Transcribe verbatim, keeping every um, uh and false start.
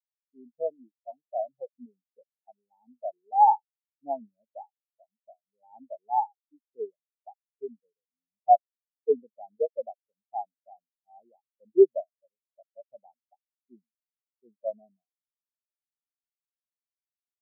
มีเพิ่มอีก สองแสนหกหมื่นเจ็ดพัน ล้านดอลลาร์นอกเหนือจาก สองแสน ล้านดอลลาร์ที่เคยปรับขึ้นไปเลยนะครับซึ่งเป็นการยกระดับสงครามการค้าอย่างเป็นรูปแบบกับรัฐบาลปักกิ่งซึ่งก็แน่นอน